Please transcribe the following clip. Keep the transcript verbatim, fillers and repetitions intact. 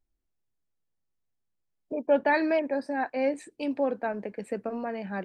Y totalmente, o sea, es importante que sepan manejar